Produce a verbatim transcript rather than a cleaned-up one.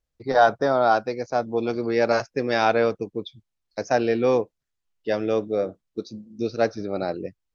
देखिए आते हैं और आते के साथ बोलो कि भैया रास्ते में आ रहे हो तो कुछ ऐसा ले लो कि हम लोग अ, कुछ दूसरा चीज बना ले।